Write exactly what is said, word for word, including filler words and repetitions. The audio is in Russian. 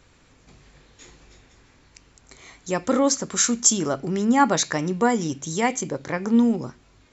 я просто пошутила у меня башка не болит я тебя прогнула